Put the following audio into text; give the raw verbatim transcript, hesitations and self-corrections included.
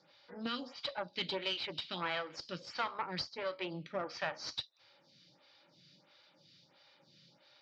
most of the deleted files, but some are still being processed.